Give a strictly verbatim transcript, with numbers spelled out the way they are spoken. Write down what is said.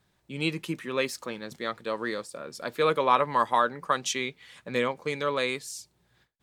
You need to keep your lace clean, as Bianca Del Rio says. I feel like a lot of them are hard and crunchy, and they don't clean their lace.